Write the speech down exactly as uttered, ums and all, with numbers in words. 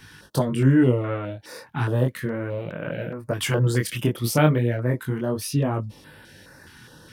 tendu, heu, avec, heu, bah, tu vas nous expliquer tout ça, mais avec, heu, là aussi à